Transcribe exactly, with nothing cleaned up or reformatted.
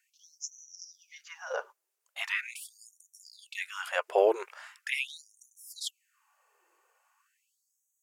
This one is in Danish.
I den udlæggede rapporten